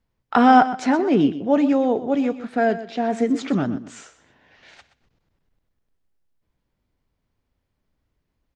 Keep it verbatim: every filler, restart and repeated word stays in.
Uh, tell me, what are your what are your preferred jazz instruments?